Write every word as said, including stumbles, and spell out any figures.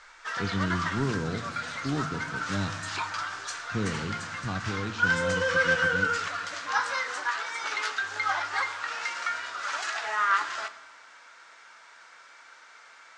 is a rural school district. Now, clearly, population not as significant.